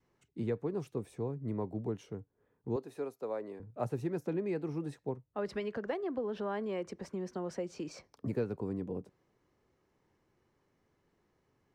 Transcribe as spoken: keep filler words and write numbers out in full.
И я понял, что все, не могу больше. Вот и все расставание. А со всеми остальными я дружу до сих пор. А у тебя никогда не было желания, типа, с ними снова сойтись? Никогда такого не было.